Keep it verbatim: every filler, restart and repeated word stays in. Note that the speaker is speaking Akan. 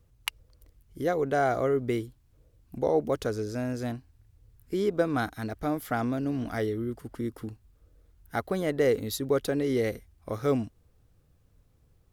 Yawo da a ɔreba yi, bɔɔl bɔtɔ dzendzendzen. Iyi bɛma anapa mframa no mu ayɛ rukukuiku. Akonyɛ dɛ nsu bɔtɔ no yɛ ɔha mu.